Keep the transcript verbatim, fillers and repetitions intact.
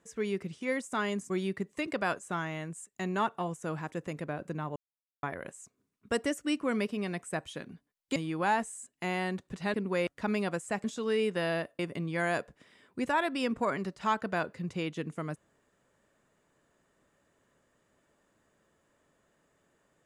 where you could hear science, where you could think about science and not also have to think about the novel virus. But this week we're making an exception. In the U S and potential wave coming of essentially the wave in Europe, we thought it'd be important to talk about contagion from a